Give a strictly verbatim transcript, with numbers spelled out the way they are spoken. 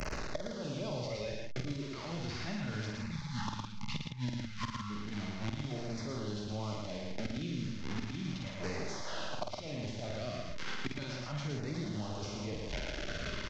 everybody else who all the senators who, you know, people conservatives want like immune immune candidates are shutting the fuck up because I'm sure they didn't want this to get